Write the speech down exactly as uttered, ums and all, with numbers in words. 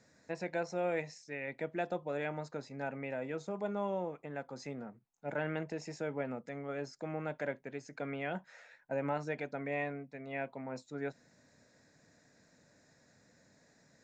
En ese caso, este, ¿qué plato podríamos cocinar? Mira, yo soy bueno en la cocina. Realmente sí soy bueno. Tengo, es como una característica mía. Además de que también tenía como estudios